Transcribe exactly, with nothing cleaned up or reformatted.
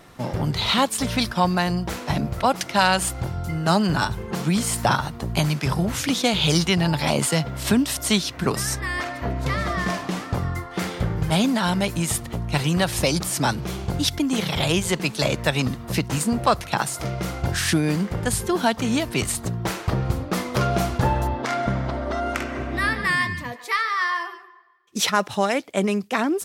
Und herzlich willkommen beim Podcast Nonna Restart, eine berufliche Heldinnenreise fünfzig plus. Mein Name ist Carina Felsmann. Ich bin die Reisebegleiterin für diesen Podcast. Schön, dass du heute hier bist. Nonna, ciao, ciao. Ich habe heute einen ganz